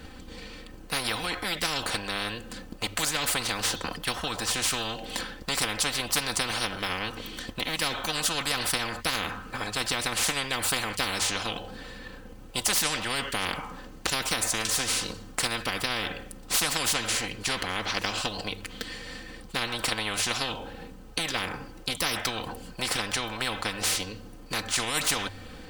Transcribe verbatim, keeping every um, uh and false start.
那也会遇到可能你不知道分享什么，就或者是说你可能最近真的真的很忙，你遇到工作量非常大，然后再加上训练量非常大的时候，你这时候你就会把 podcast 这件事情可能摆在先后顺序，你就会把它排到后面。那你可能有时候一懒一怠惰，你可能就没有更新。那久而久，